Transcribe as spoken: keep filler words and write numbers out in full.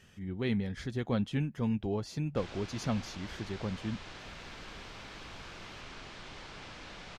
与卫冕世界冠军争夺新的国际象棋世界冠军。